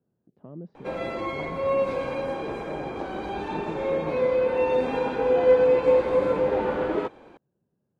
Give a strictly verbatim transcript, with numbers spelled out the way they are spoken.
Thomas.